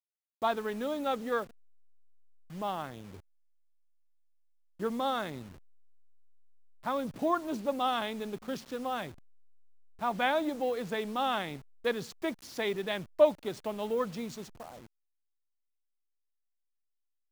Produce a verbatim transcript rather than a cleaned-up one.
by the renewing of your mind. Your mind. How important is the mind in the Christian life? How valuable is a mind that is fixated and focused on the Lord Jesus Christ?